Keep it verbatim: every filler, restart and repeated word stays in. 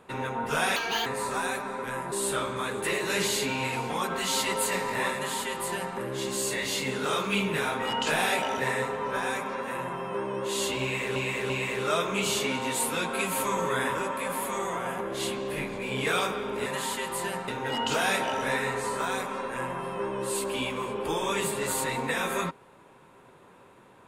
In the black, black, suck my dick like she ain't want the shit to end. She said she love me now, but back then, back then, she ain't, ain't, ain't love me. She just looking for rent, looking for rent. She picked me up in the shit to in the black bands, black bands. Scheme of boys, this ain't never.